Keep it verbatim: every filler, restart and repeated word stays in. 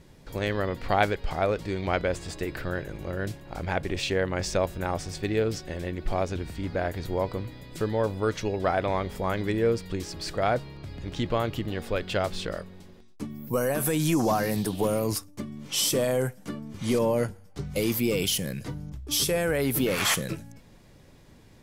Disclaimer, I'm a private pilot doing my best to stay current and learn. I'm happy to share my self-analysis videos, and any positive feedback is welcome. For more virtual ride-along flying videos, please subscribe and keep on keeping your flight chops sharp. Wherever you are in the world, share your aviation. Share aviation.